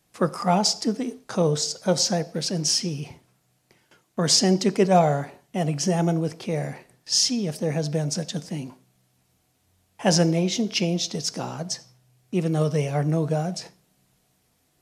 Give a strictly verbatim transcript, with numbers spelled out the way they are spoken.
for cross to the coasts of Cyprus and see, or send to Kedar and examine with care, see if there has been such a thing. Has a nation changed its gods, even though they are no gods?